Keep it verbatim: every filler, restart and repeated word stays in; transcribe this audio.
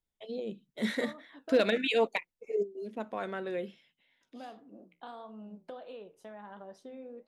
เอ้ย ก็ เผื่อไม่มีโอกาสคือสปอยมาเลยแบบเอ่มตัวเอกใช่ไหมคะเขาชื่อ